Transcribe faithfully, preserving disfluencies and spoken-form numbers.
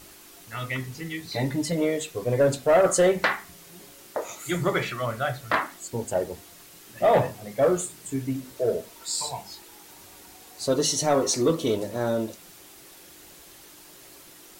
Now game continues. Game continues. We're going to go into priority. You're rubbish at rolling dice, man. Small table. Oh, and it goes to the orcs. Oh. So this is how it's looking, and